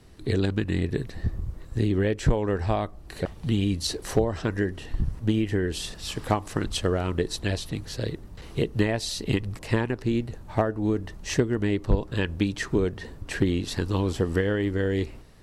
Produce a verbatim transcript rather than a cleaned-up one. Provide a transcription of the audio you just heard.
eliminated. The red-shouldered hawk needs four hundred meters circumference around its nesting site. It nests in canopied hardwood, sugar maple, and beechwood trees, and those are very, very